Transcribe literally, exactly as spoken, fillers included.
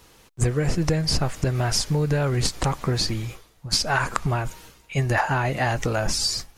The residence of the Masmuda aristocracy was Akhmat in the High Atlas.